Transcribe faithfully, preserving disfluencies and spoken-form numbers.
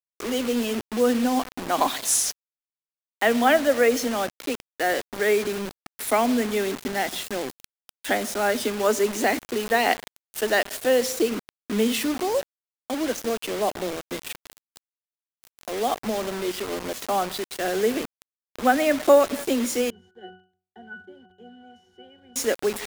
living in were not nice. And one of the reasons I picked that reading from the New International Translation was exactly that. For that first thing, miserable, I would have thought you're a lot more miserable. A lot more than miserable in the times that you're living. One of the important things is that, and I think in this series that we've